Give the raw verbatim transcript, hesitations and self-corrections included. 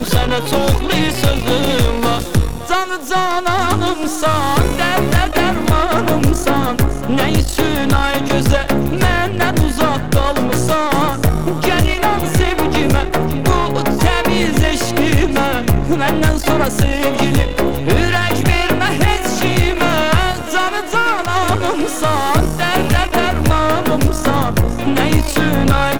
Sənə çoxlu sözüm var. Canı cananımsan, dərdə dərmanımsan. Nə üçün ay gözə məndən uzaq qalmısan? Gəl inan sevgimə, bu təmiz eşqimə. Məndən sonra sevgilim, ürək vermə heç kimə. Canı cananımsan, dərdə dərmanımsan. Nə üçün ay